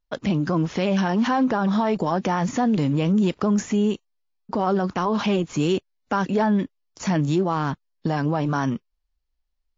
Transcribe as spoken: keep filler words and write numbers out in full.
停共飛響香港開過間新聯影業公司。過綠豆戲子，白欣、陳以華、梁慧文。